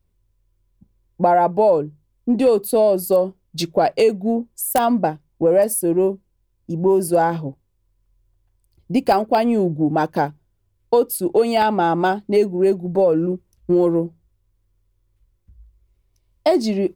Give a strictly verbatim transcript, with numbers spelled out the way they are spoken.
gbara bọọlụ, ndị otu ọzọ jikwa egwu samba were soro igbe ozu ahụ dịka nkwanye ùgwù maka otu onye ama ama n'egwuregwu bọọlụ nwụrụ. E jiri